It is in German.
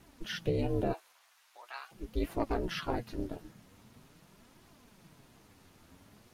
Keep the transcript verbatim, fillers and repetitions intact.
Stehende oder die Voranschreitende.